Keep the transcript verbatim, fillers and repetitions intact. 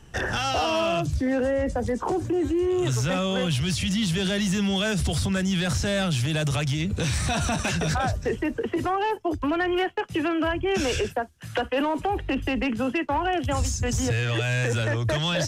Ah. Oh purée, ça fait trop plaisir. Zao, je me suis dit je vais réaliser mon rêve pour son anniversaire, je vais la draguer. Ah, c'est, c'est, c'est ton rêve pour mon anniversaire, tu veux me draguer, mais ça, ça fait longtemps que tu essaies d'exaucer ton rêve, j'ai envie de te dire. C'est vrai, Zao. Comment elle,